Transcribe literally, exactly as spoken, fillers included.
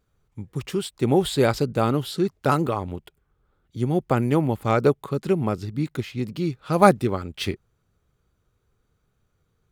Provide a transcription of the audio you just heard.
بہٕ چھس تمو سیاست دانو سۭتۍ تنگ آمت یمو پننیو مفادَو خٲطرٕ مذہبی کشیدگی ہوا دِوان چھ۔